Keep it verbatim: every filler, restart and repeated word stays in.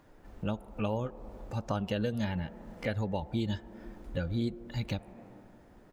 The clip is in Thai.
แล้วแล้วพอตอนแกเลิกงานอ่ะแกโทรบอกพี่นะเดี๋ยวพี่ให้แก